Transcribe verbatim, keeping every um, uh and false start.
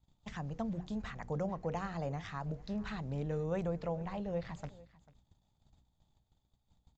ค่ะไม่ต้อง Booking ผ่าน Agoda Agoda เลยนะคะ Booking ผ่านเมย์เลยโดยตรงได้เลยค่ะ